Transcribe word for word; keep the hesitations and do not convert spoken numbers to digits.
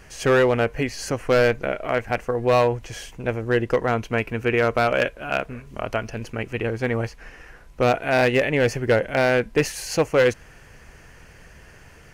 tutorial on a piece of software that I've had for a while, just never really got around to making a video about it. Um, I don't tend to make videos anyways. But uh, yeah, anyways, here we go. Uh, this software is